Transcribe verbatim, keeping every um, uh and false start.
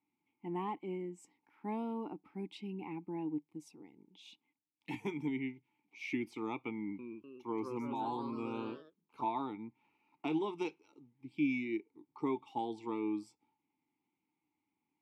And that is Crow approaching Abra with the syringe. And then he shoots her up and throws, throws them all in the car. And I love that he, Crow calls Rose